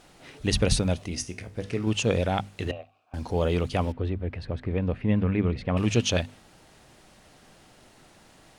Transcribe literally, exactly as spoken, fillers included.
l'espressione artistica, perché Lucio era, ed è ancora, io lo chiamo così perché sto scrivendo, finendo un libro che si chiama Lucio c'è,